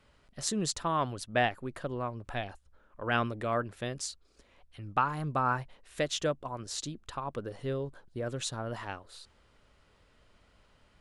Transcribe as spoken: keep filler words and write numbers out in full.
As soon as Tom was back, we cut along the path, around the garden fence, and by and by fetched up on the steep top of the hill the other side of the house.